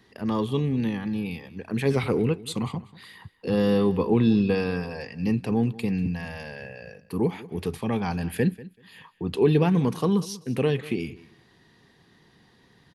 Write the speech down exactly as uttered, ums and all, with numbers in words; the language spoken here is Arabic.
انا اظن يعني أنا مش عايز احرقه لك بصراحه. أه وبقول أه ان انت ممكن أه تروح وتتفرج على الفيلم، وتقول لي بعد ما تخلص انت رايك فيه ايه.